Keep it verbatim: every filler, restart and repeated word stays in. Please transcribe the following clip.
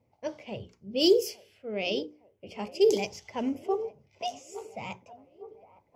Okay, these three, which are T-Lex, come from this set.